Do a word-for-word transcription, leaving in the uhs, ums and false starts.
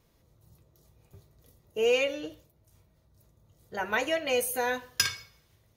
el, la mayonesa